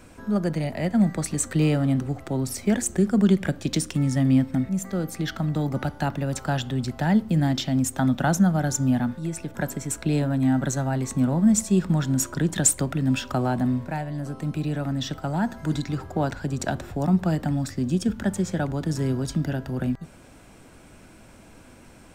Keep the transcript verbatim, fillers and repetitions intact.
Благодаря этому после склеивания двух полусфер стыка будет практически незаметным. Не стоит слишком долго подтапливать каждую деталь, иначе они станут разного размера. Если в процессе склеивания образовались неровности, их можно скрыть растопленным шоколадом. Правильно затемперированный шоколад будет легко отходить от форм, поэтому следите в процессе работы за его температурой.